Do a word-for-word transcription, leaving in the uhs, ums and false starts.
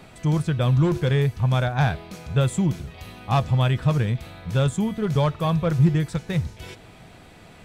Store से download करें हमारा ऐप द सूत्र। आप हमारी खबरें द सूत्र डॉट कॉम पर भी देख सकते हैं।